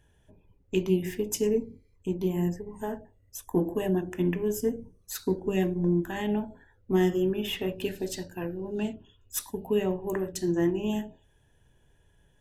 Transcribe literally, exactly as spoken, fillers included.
Idil Fitri, Idi Adhuha, sikukuu ya Mapinduzi, sikukuu ya Muungano, maadhimisho ya kifo cha Karume, sikukuu ya uhuru wa Tanzania,